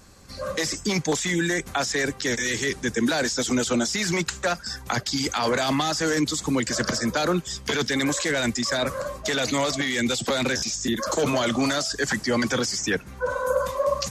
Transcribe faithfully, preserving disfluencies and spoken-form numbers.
es imposible hacer que deje de temblar. Esta es una zona sísmica, aquí habrá más eventos como el que se presentaron, pero tenemos que garantizar que las nuevas viviendas puedan resistir como algunas efectivamente resistieron.